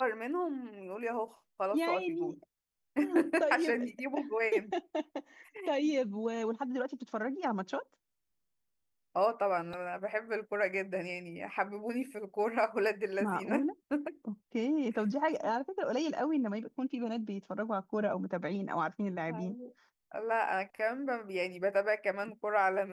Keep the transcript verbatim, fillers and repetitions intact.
منهم يقول يا هو خلاص يا اقفي جول عيني. عشان طيب. يجيبوا جوان. طيب و- ولحد دلوقتي بتتفرجي على ماتشات؟ اه طبعا انا بحب الكوره جدا، يعني حببوني في الكوره ولاد اللذينه. معقولة؟ اوكي، طب دي حاجة على فكرة قليل قوي ان ما يكون في بنات بيتفرجوا على الكورة او متابعين او عارفين اللاعبين. لا انا كمان ب- يعني بتابع كمان كوره عالميه